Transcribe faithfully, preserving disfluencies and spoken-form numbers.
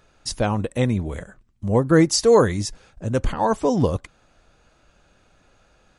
It's found anywhere. More great stories and a powerful look